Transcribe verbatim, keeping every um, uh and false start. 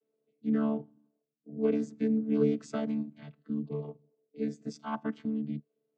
You know, what has been really exciting at Google is this opportunity